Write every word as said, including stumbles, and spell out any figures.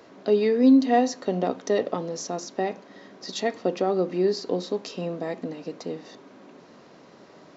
A urine test conducted on the suspect to check for drug abuse also came back negative